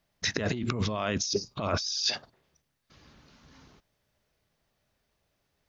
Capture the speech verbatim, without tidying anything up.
that he provides us.